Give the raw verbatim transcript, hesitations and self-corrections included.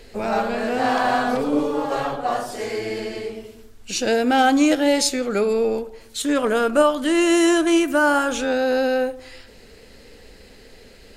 Voir l'amour passer. Je manierai sur l'eau, sur le bord du rivage.